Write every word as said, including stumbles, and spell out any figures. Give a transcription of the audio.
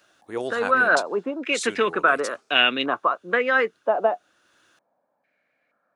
We all they were. We didn't get to talk about later. it um, enough. But they, I, that, that